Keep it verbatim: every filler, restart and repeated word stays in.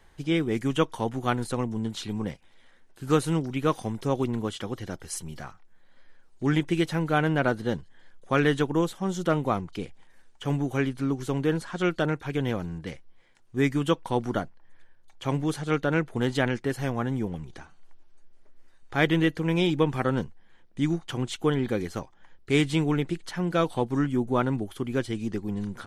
픽의 외교적 거부 가능성을 묻는 질문에 그것은 우리가 검토하고 있는 것이라고 대답했습니다. 올림픽에 참가하는 나라들은 관례적으로 선수단과 함께 정부 관리들로 구성된 사절단을 파견해왔는데 외교적 거부란 정부 사절단을 보내지 않을 때 사용하는 용어입니다. 바이든 대통령의 이번 발언은 미국 정치권 일각에서 베이징 올림픽 참가 거부를 요구하는 목소리가 제기되고 있는